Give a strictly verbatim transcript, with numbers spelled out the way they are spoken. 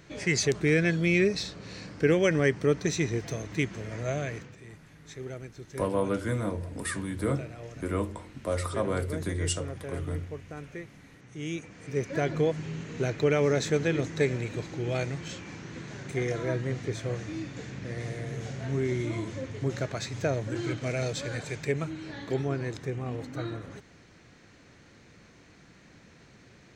Sí, se pide en el MIDES, pero bueno, hay prótesis de todo tipo, ¿verdad? Este, seguramente ustedes... Балалығын ал, ушул үйдө, бирок башка баектетеге шапыт койгон. Y destaco la colaboración de los técnicos cubanos, que realmente son eh, muy, muy capacitados, muy preparados en este tema, como en el tema oftalmológico.